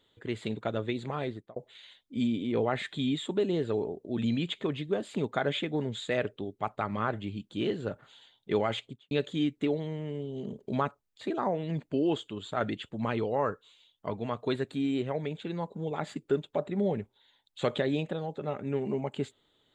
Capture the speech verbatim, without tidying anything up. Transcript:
crescendo cada vez mais e tal. E, e eu acho que isso, beleza. O, o limite que eu digo é assim: o cara chegou num certo patamar de riqueza, eu acho que tinha que ter um, uma, sei lá, um imposto, sabe? Tipo, maior, alguma coisa que realmente ele não acumulasse tanto patrimônio. Só que aí entra na outra- na- nu- numa questão.